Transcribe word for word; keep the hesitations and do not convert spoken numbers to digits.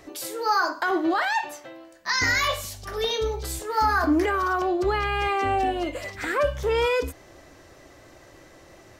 truck. A what? An ice cream truck. No way. Hi, kids.